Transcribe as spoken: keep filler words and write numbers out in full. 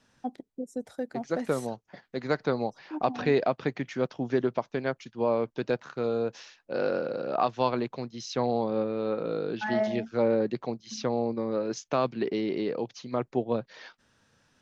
Appliquer ce truc en fait. Exactement, exactement. Ouais. Après, après que tu as trouvé le partenaire, tu dois peut-être euh, euh, avoir les conditions, euh, je vais dire, Ouais. euh, des conditions euh, stables et, et optimales pour,